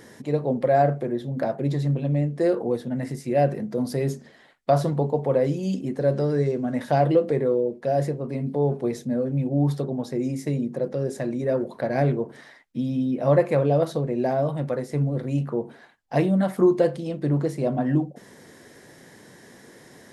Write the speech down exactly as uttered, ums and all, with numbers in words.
quiero comprar, pero es un capricho simplemente o es una necesidad. Entonces paso un poco por ahí y trato de manejarlo, pero cada cierto tiempo pues me doy mi gusto, como se dice, y trato de salir a buscar algo. Y ahora que hablaba sobre helados, me parece muy rico. Hay una fruta aquí en Perú que se llama lúcuma